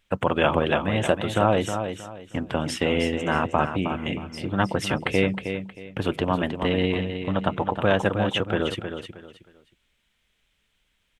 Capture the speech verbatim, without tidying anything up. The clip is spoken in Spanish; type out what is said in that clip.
por debajo de la mesa, tú sabes. Entonces, nada, papi, eh, sí es una cuestión que, pues últimamente uno tampoco puede hacer mucho, pero sí,